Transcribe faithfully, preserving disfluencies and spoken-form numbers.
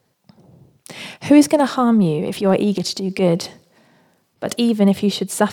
Who is going to harm you if you are eager to do good? But even if you should suffer